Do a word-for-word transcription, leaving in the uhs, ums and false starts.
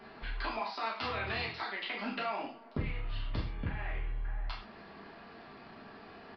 Come outside for that name talking, can't condone.